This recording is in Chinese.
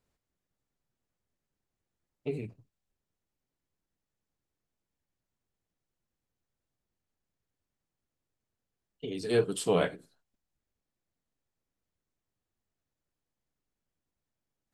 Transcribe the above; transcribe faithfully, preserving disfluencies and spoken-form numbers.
嗯你这个不错哎。